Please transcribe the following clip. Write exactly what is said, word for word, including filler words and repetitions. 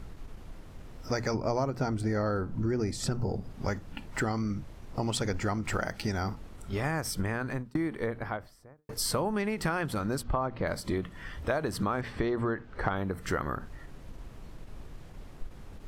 like a, a lot of times they are really simple, like drum, almost like a drum track, you know? Yes, man. And dude, it, I've said it so many times on this podcast, dude. That is my favorite kind of drummer.